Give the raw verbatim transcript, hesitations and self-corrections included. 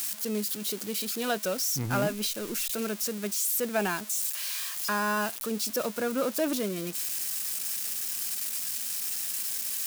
si myslím, četli všichni letos, mm-hmm. ale vyšel už v tom roce dva tisíce dvanáct a končí to opravdu otevřeně.